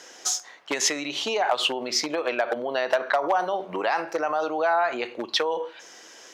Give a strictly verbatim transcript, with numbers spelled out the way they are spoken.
quien se dirigía a su domicilio en la comuna de Talcahuano durante la madrugada y escuchó